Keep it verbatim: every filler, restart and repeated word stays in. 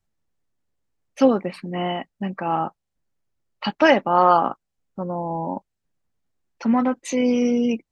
そうですね。なんか、例えば、その、友達